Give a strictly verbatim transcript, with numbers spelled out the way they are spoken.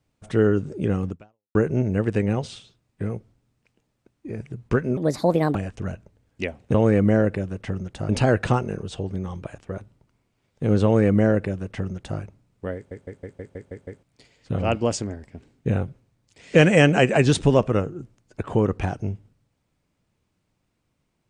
after, you know, the Battle of Britain and everything else, you know, yeah, Britain was holding on by a thread. Yeah. It was only America that turned the tide. The entire continent was holding on by a thread. It was only America that turned the tide. Right, right, right, right, right, right, right. So, God bless America. Yeah. And and I, I just pulled up at a, a quote of Patton.